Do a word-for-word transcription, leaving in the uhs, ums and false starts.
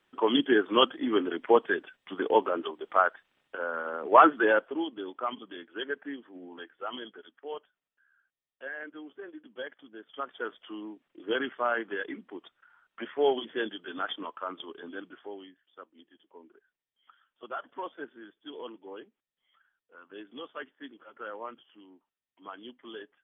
The committee has not even reported to the organs of the party. Uh, once they are through, they will come to the executive, who will examine the report, and they will send it back to the structures to verify their input before we send it to the National Council and then before we submit it to Congress. So that process is still ongoing. Uh, there is no such thing that I want to manipulate